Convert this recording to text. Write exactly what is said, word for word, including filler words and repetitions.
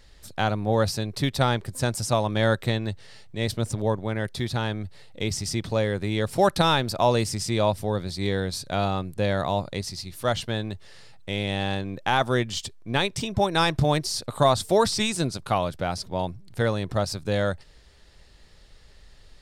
Adam Morrison, two-time Consensus All-American, Naismith Award winner, two-time A C C Player of the Year, four times All-A C C all four of his years. Um, they're All-A C C freshmen, and averaged nineteen point nine points across four seasons of college basketball. Fairly impressive there.